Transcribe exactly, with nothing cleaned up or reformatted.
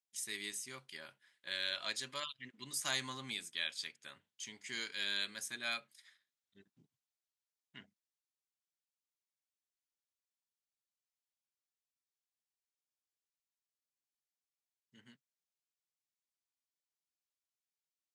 seviyesi yok ya. Ee, acaba hani bunu saymalı mıyız gerçekten? Çünkü e, mesela Hı, hı, hı.